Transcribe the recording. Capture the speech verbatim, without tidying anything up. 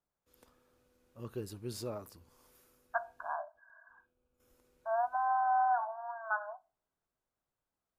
Ok, ci ho pensato. Ok. Tiene un nome?